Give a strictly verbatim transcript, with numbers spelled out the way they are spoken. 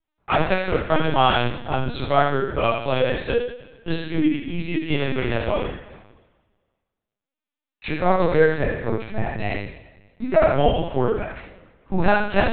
I have a friend of mine on the Survivor uh, play that said, this is going to be the easiest game anybody has ever. Chicago Bears head coach Matt Nagy. You got a mobile quarterback who has